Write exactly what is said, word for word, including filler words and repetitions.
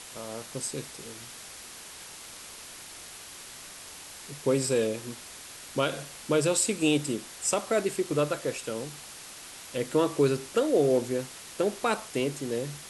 Ah, com certeza. Pois é. Mas, mas é o seguinte, sabe qual é a dificuldade da questão? É que é uma coisa tão óbvia, tão patente, né?